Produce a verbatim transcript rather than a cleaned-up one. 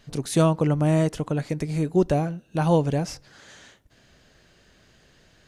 instrucción con los maestros, con la gente que ejecuta las obras.